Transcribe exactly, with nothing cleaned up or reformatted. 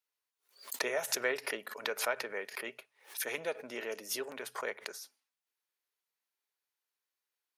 Der Erste Weltkrieg und der Zweite Weltkrieg verhinderten die Realisierung des Projektes.